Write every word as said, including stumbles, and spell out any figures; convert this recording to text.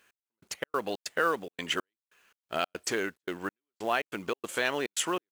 terrible, terrible injury uh, to, to renew his life and build a family. It's really